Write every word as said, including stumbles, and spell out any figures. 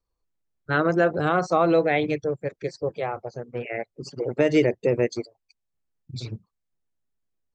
हाँ मतलब हाँ, सौ लोग आएंगे तो फिर किसको क्या पसंद नहीं है, इसलिए वेज ही रखते हैं, वेज ही रखते हैं। जी।